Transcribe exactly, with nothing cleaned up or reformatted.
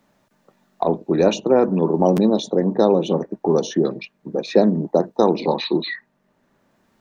El pollastre normalment es trenca a les articulacions, deixant intacte els ossos.